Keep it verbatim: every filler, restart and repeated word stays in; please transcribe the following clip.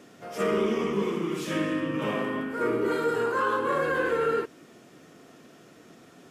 주신다.